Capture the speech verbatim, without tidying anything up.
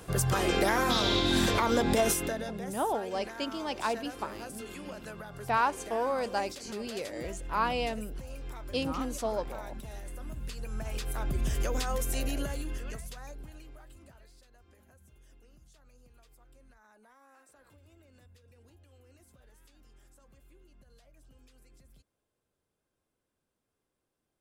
Let's pipe down. I'm the best of the best. No, like thinking like I'd be fine. Fast forward like two years, I am inconsolable.